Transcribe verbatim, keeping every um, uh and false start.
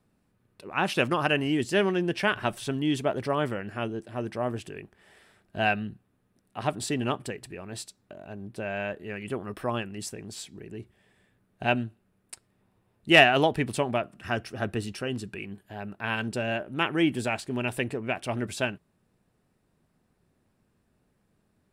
Actually, I've not had any news. Does anyone in the chat have some news about the driver and how the how the driver's doing? Um, I haven't seen an update, to be honest. And uh, you know, you don't want to pry on these things, really. Um, yeah, a lot of people talking about how how busy trains have been. Um, and uh, Matt Reed was asking when I think it'll be back to one hundred percent.